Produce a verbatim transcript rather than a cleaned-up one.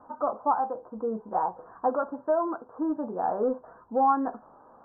I've got quite a bit to do today. I've got to film two videos, one